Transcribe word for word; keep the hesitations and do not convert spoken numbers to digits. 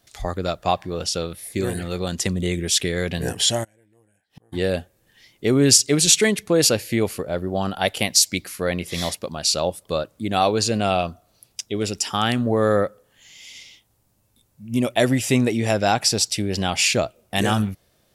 part of that populace of feeling right. a little intimidated or scared. And yeah, I'm sorry, I didn't know that. Yeah, it was it was a strange place. I feel for everyone. I can't speak for anything else but myself. But you know, I was in a. It was a time where, you know, everything that you have access to is now shut, and yeah. I'm